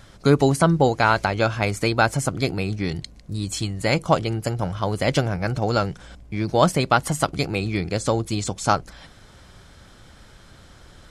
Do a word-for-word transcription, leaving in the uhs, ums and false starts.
據報新報價大約係四百七十億美元，而前者確認正同後者進行緊討論。如果四百七十億美元嘅數字屬實，